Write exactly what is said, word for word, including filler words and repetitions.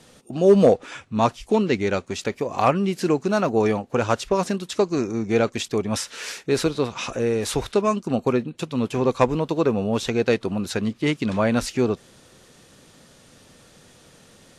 もうも巻き込んで下落した今日、安立ろくななごよん。これ はちパーセント 近く下落しております。えー、それと、えー、ソフトバンクもこれちょっと後ほど株のところでも申し上げたいと思うんですが、日経平均のマイナス強度